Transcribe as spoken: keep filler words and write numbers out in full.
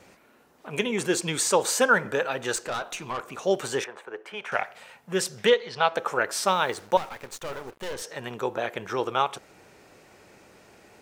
I'm going to use this new self-centering bit I just got to mark the hole positions for the T-track. This bit is not the correct size, but I can start it with this and then go back and drill them out.